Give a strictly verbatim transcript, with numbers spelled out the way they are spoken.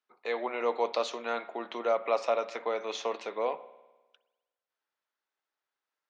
egunerokotasunean kultura plazaratzeko edo sortzeko?